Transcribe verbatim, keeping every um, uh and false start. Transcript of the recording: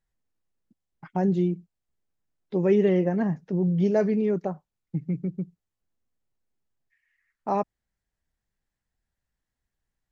हाँ जी। तो वही रहेगा ना, तो वो गीला भी नहीं होता। आप